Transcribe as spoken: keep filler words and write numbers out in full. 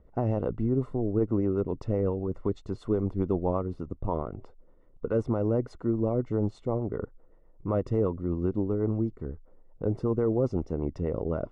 I had a beautiful, wiggly little tail with which to swim through the waters of the pond, but as my legs grew larger and stronger, my tail grew littler and weaker, until there wasn't any tail left.